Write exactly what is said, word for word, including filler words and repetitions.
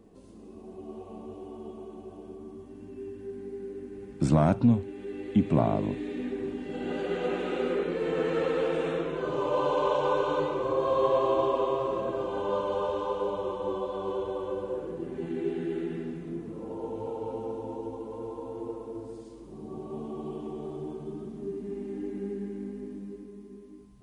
Zlatno i plavo.